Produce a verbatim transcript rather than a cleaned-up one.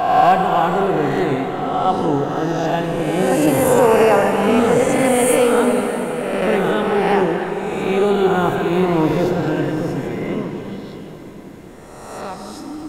order order పెట్టి అప్పుడు ఈరోజు నేను చేసుకుంటున్నాను